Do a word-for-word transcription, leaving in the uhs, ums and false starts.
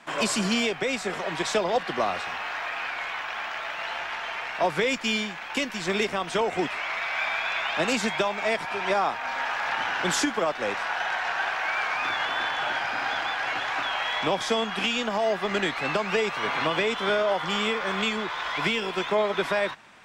Is hij hier bezig om zichzelf op te blazen? Of weet hij, kent hij zijn lichaam zo goed? En is het dan echt ja, een superatleet? Nog zo'n drieënhalve minuut en dan weten we het. En dan weten we of hier een nieuw wereldrecord op de vijf...